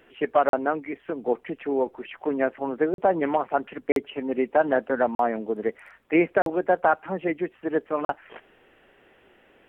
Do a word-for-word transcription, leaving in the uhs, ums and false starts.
시바라는 기승 고치 주어 구십구 년 손으로다 니마 삼칠 배치늘이다 나더라 마용고들이 데이터가 다 탕세 주스를 쏘나